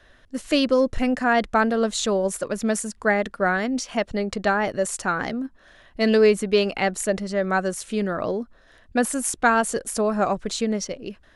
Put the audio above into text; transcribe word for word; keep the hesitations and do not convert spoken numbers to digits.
The feeble, pink-eyed bundle of shawls that was Missus Gradgrind, happening to die at this time, and Louisa being absent at her mother's funeral, Missus Sparsit saw her opportunity.